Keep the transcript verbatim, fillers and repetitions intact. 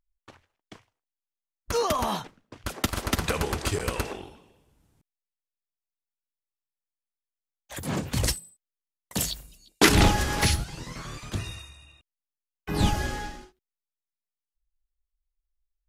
Ugh. Double kill.